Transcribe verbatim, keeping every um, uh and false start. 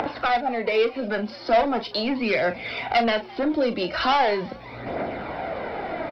past five hundred days has been so much easier, and that's simply because